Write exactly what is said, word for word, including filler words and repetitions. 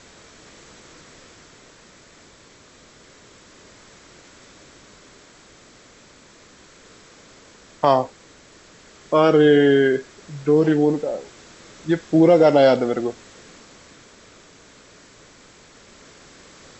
हाँ। अरे डोरेमोन का ये पूरा गाना याद है मेरे को।